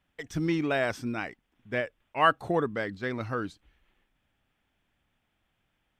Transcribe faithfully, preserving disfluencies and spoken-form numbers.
to me last night that our quarterback, Jalen Hurts,